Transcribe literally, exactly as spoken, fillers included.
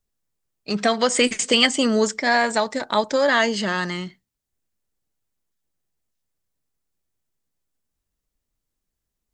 Então vocês têm, assim, músicas auto- autorais já, né?